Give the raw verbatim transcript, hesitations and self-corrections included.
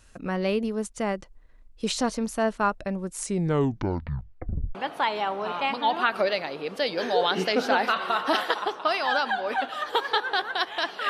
My lady was dead. He shut himself up and would see nobody. 一制又會驚。我怕佢哋危險，即係如果我玩 stage dive， 所以我都唔會。